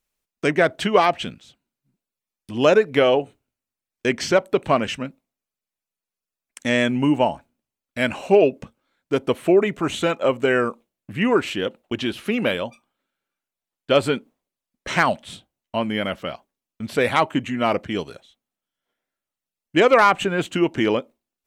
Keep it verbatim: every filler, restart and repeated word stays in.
they've got two options. Let it go, accept the punishment, and move on. And hope that the forty percent of their viewership, which is female, doesn't pounce on the N F L and say, how could you not appeal this? The other option is to appeal it